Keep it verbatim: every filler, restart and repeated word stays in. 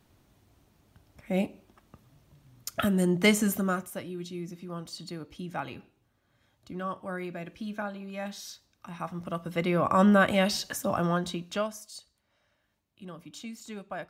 Okay. And then this is the maths that you would use if you wanted to do a p-value. Do not worry about a p-value yet. I haven't put up a video on that yet. So I want you just, you know, if you choose to do it by a